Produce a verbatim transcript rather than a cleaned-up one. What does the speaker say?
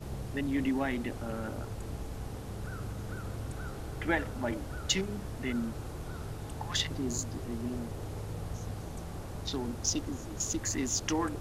when you divide uh, twelve by two, then quotient is, uh, you know, so six is, six is stored